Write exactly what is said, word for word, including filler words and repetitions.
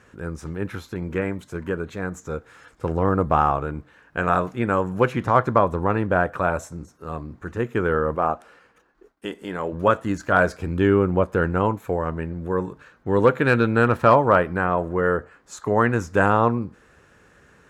and some interesting games to get a chance to, to learn about. And, and I, you know, what you talked about, the running back class in um, particular, about, you know, what these guys can do and what they're known for. I mean, we're we're looking at an N F L right now where scoring is down.